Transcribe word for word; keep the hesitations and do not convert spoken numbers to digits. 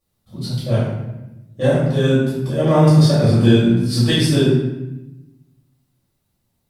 Ja. Ja, det det er meget interessant. Altså det så dels det